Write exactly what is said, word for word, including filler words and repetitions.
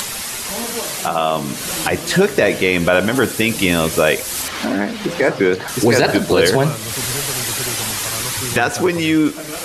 Um, I took that game, but I remember thinking, I was like, all right, he's got to. He's was got that the Blitz one? That's when you